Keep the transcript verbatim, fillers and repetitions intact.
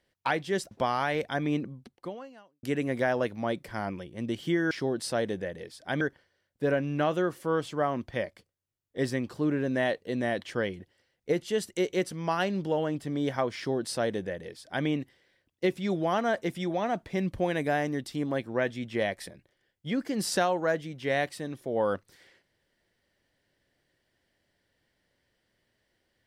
I just buy, I mean, going out getting a guy like Mike Conley, and to hear short-sighted that is. I mean, that another first-round pick is included in that in that trade. It's just, it, it's mind-blowing to me how short-sighted that is. I mean, if you wanna if you wanna pinpoint a guy on your team like Reggie Jackson, you can sell Reggie Jackson for